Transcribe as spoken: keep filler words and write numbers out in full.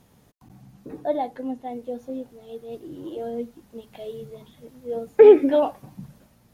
Hola, ¿cómo están? Yo soy Snyder y hoy me caí del río Seco.